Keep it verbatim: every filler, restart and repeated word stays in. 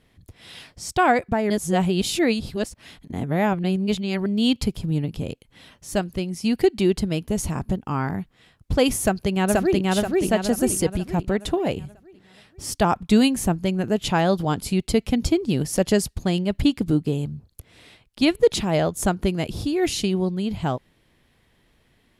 Start by never have never need to communicate. Some things you could do to make this happen are place something out of something reach, out of reach such as a sippy cup or toy. Stop doing something that the child wants you to continue, such as playing a peekaboo game. Give the child something that he or she will need help.